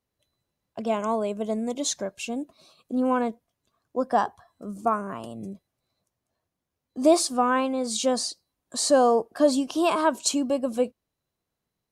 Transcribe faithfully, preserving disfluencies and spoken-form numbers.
Again, I'll leave it in the description. And you want to look up Vine. This Vine is just so, because you can't have too big of a